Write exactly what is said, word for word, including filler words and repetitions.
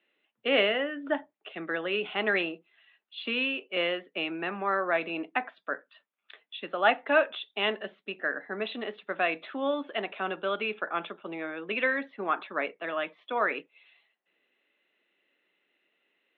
is Kimberly Henry. She is a memoir writing expert. She's a life coach and a speaker. Her mission is to provide tools and accountability for entrepreneurial leaders who want to write their life story.